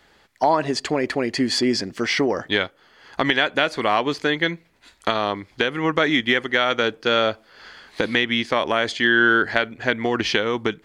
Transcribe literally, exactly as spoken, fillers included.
on his twenty twenty-two season for sure. Yeah. I mean, that that's what I was thinking. Um, Devin, what about you? Do you have a guy that uh, that maybe you thought last year had had more to show, but